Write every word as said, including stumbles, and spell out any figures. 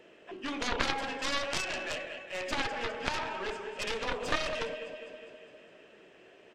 You can go back to the damn internet and type in Papyrus, and it's going to tell you